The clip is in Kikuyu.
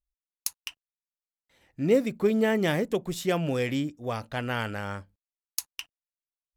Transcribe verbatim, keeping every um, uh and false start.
Nĩ thikũ inyanya hĩtũku cia mweri wa kanana.